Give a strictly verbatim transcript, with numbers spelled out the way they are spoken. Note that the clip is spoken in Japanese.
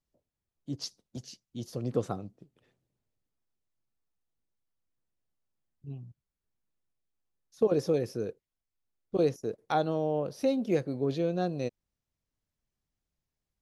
いち、いち、いちとにとさんって。うん。そうです、そうです。そうです。あの、せんきゅうひゃくごじゅう何年